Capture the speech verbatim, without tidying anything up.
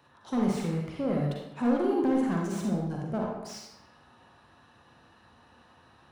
Hollis reappeared, holding in both hands a small leather box.